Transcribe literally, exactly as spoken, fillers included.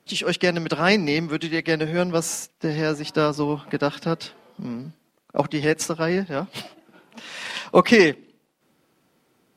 ich euch gerne mit reinnehmen. Würdet ihr gerne hören, was der Herr sich da so gedacht hat? Hm. Auch die Hetzreihe, ja? Okay.